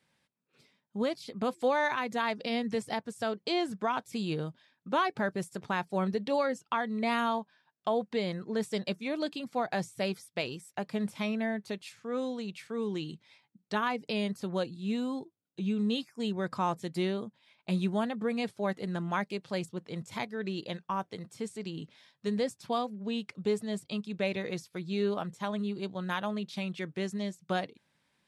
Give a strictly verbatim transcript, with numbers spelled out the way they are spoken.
Which, before I dive in, this episode is brought to you by Purpose to Platform. The doors are now open. Listen, if you're looking for a safe space, a container to truly, truly dive into what you uniquely were called to do, and you want to bring it forth in the marketplace with integrity and authenticity, then this twelve-week business incubator is for you. I'm telling you, it will not only change your business, but